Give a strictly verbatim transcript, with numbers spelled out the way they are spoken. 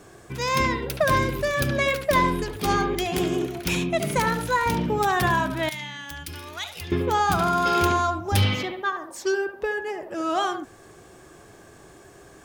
Then pleasantly pleasant for me. It sounds like what I've been waiting for. Would you mind slipping it on?